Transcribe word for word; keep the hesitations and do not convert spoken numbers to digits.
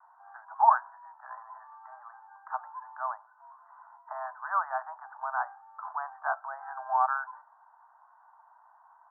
through the board in, in his daily comings and goings. And really, I think it's when I quench that blade in water